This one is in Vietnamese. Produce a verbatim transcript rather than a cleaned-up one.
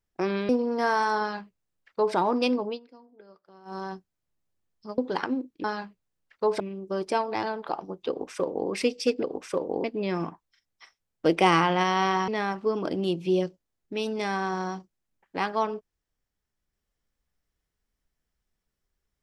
Ừm, mình, ờ, cuộc sống hôn nhân của mình không được ờ, hạnh phúc lắm. Mà cuộc sống vợ chồng đang còn có một chút số xích xích đổ số rất nhỏ, với cả là mình, à, vừa mới nghỉ việc. Mình à, đang còn